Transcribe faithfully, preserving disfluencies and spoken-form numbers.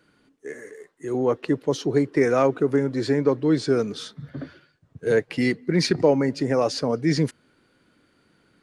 eu aqui posso reiterar o que eu venho dizendo há dois anos, é que principalmente em relação à desinformação,